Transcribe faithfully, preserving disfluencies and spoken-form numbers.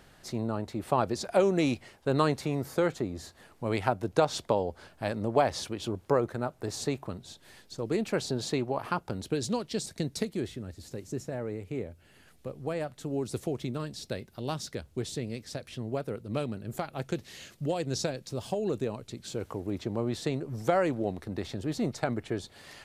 nineteen ninety-five. It's only the nineteen thirties where we had the Dust Bowl in the West, which sort of broken up this sequence. So it'll be interesting to see what happens. But it's not just the contiguous United States, this area here, but way up towards the forty-ninth state, Alaska, we're seeing exceptional weather at the moment. In fact, I could widen this out to the whole of the Arctic Circle region, where we've seen very warm conditions. We've seen temperatures